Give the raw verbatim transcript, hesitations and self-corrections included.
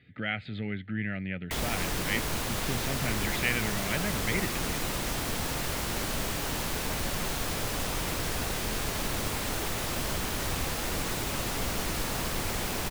grass is always greener on the other side, right? So sometimes you're standing there going, I never made it to the end.